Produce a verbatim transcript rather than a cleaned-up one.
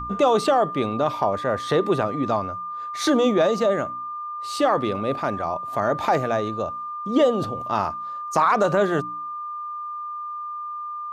掉馅饼的好事谁不想遇到呢？市民袁先生馅饼没盼着，反而盼下来一个烟囱啊，砸的他是